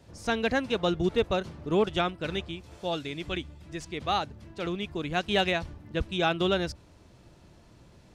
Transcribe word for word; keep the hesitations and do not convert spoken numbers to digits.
संगठन के बलबूते पर रोड जाम करने की कॉल देनी पड़ी, जिसके बाद चढ़ूनी को रिहा किया गया, जबकि आंदोलन